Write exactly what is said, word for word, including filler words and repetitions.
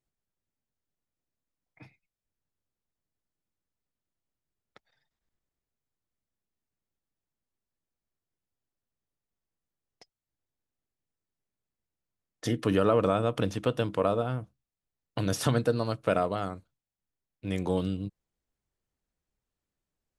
Sí, pues yo la verdad a principio de temporada, honestamente no me esperaba ningún,